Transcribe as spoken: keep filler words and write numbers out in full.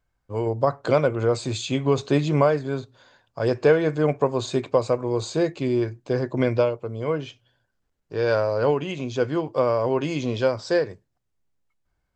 Ô, bacana, eu já assisti, gostei demais mesmo. Aí até eu ia ver um pra você que passar pra você, que até recomendaram pra mim hoje. É a, é a Origem, já viu a, a Origem já, a série?